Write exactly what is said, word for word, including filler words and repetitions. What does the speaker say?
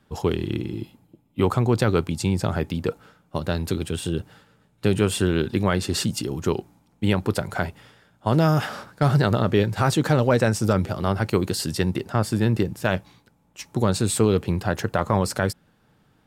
会有看过价格比经济舱还低的，好，但这个就是这就是另外一些细节，我就一样不展开。好，那刚刚讲到那边，他去看了外站四段票，然后他给我一个时间点，他的时间点在不管是所有的平台 trip 点 com 或 Sky